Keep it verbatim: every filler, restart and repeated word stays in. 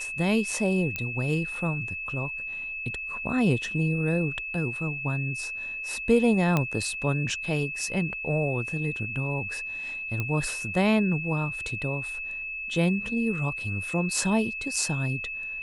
they sailed away from the clock, it quietly rolled over once, spilling out the sponge cakes and all the little dogs, and was then wafted off, gently rocking from side to side,